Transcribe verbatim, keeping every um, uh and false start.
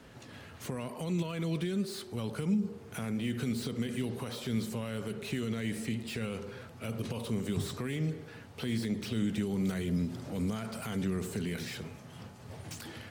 For our online audience, welcome, and you can submit your questions via the Q and A feature at the bottom of your screen. Please include your name on that and your affiliation.